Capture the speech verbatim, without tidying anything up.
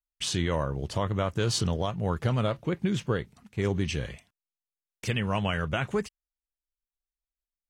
C R. We'll talk about this and a lot more coming up. Quick news break. K L B J. Kenny Romeyer back with you.